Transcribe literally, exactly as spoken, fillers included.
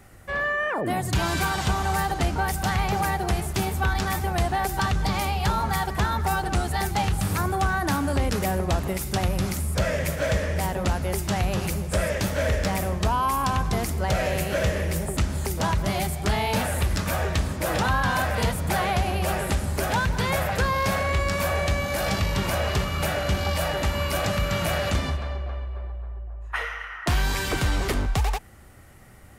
There's a joint on the corner where the big boys play, where the whiskey's running like the river, but they all never come for the booze and bass. I'm the one, I'm the lady that'll rock this place. Hey, hey. That'll rock this place. Hey, hey. That'll rock this place. Rock this place. Rock this place. Rock this